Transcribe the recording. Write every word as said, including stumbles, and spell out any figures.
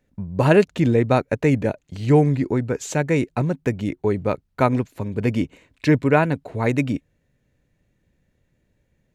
ꯚꯥꯔꯠꯀꯤ ꯂꯩꯕꯥꯛ ꯑꯇꯩꯗ ꯌꯣꯡꯒꯤ ꯑꯣꯏꯕ ꯁꯥꯒꯩ ꯑꯃꯠꯇꯒꯤ ꯑꯣꯏꯕ ꯀꯥꯡꯂꯨꯞ ꯐꯪꯕꯗꯒꯤ ꯇ꯭ꯔꯤꯄꯨꯔꯥꯅ ꯈ꯭ꯋꯥꯏꯗꯒꯤ